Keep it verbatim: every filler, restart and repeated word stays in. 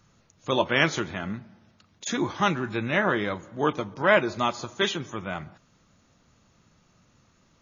Philip answered him, Two hundred denarii of worth of bread is not sufficient for them,